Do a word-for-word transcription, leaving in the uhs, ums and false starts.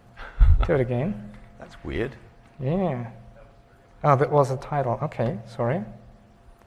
Do it again. That's weird. Yeah. Oh, that was the title. Okay, sorry.